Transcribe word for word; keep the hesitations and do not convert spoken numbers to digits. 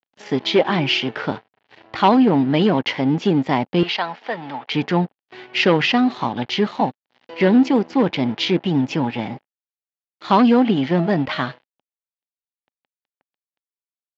此至暗时刻，陶勇没有沉浸在悲伤愤怒之中，手伤好了之后，仍旧坐诊治病救人。好友李润问他：